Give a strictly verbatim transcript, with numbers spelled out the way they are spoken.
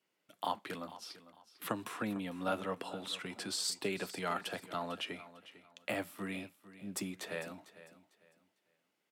opulence. From premium leather upholstery to state-of-the-art technology, every detail